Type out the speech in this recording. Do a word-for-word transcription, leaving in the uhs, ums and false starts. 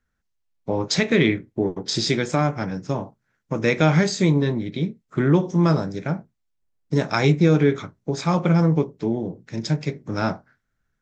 어, 책을 읽고 지식을 쌓아가면서 어, 내가 할 수 있는 일이 근로뿐만 아니라 그냥 아이디어를 갖고 사업을 하는 것도 괜찮겠구나.